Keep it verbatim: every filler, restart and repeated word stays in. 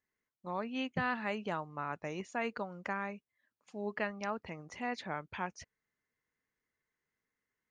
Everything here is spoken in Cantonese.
我依家喺油麻地西貢街，附近有停車場泊車